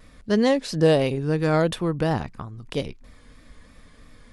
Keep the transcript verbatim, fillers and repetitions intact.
The next day, the guards were back on the gate.